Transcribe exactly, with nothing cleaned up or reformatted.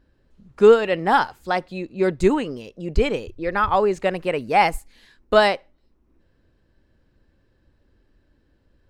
good enough. Like you, you're doing it. You did it. You're not always going to get a yes, but